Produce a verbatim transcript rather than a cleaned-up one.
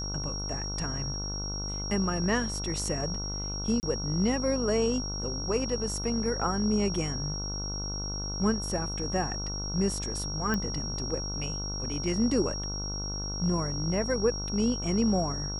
about that time. And my master said he would never lay the weight of his finger on me again. Once after that, mistress wanted him to whip me, but he didn't do it, nor never whipped me any more.